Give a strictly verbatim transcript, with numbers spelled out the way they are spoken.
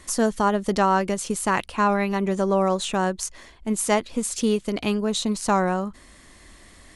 So thought of the dog as he sat cowering under the laurel shrubs, and set his teeth in anguish and sorrow.